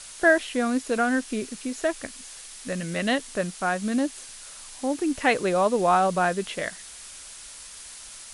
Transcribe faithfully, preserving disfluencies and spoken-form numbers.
First, she only sit on her feet a few seconds, then a minute, then five minutes, holding tightly all the while by the chair.